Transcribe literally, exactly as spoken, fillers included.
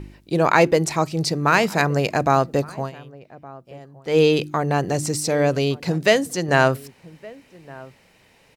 you know, I've been talking to my family about Bitcoin, and they are not necessarily convinced enough